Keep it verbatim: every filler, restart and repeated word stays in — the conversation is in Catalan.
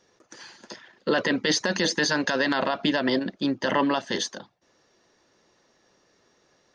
La tempesta que es desencadena ràpidament interromp la festa.